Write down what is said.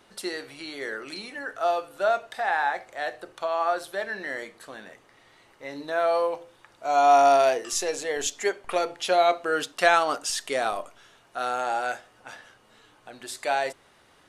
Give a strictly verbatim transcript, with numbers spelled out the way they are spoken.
Here, leader of the pack at the Paws Veterinary Clinic. And no, uh, it says there, Strip Club Choppers Talent Scout. Uh, I'm disguised.